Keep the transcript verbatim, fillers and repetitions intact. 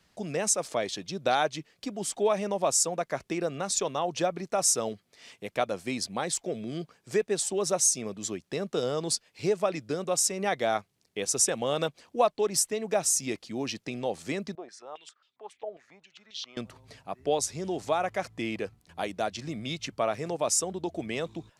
nessa faixa de idade que buscou a renovação da Carteira Nacional de Habilitação. É cada vez mais comum ver pessoas acima dos oitenta anos revalidando a C N H. Essa semana, o ator Estênio Garcia, que hoje tem noventa e dois anos, postou um vídeo dirigindo, após renovar a carteira. A idade limite para a renovação do documento